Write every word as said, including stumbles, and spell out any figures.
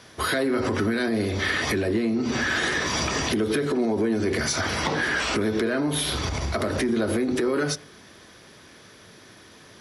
Jaivas por primera vez en la Yen y los tres como dueños de casa. Los esperamos a partir de las veinte horas.